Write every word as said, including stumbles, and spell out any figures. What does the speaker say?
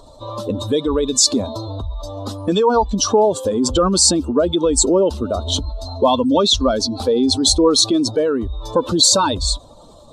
invigorated skin. In the oil control phase, DermaSync regulates oil production, while the moisturizing phase restores skin's barrier for precise,